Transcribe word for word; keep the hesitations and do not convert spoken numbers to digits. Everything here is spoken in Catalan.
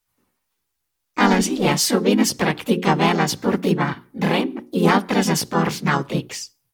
A les illes sovint es practica vela esportiva, rem i altres esports nàutics.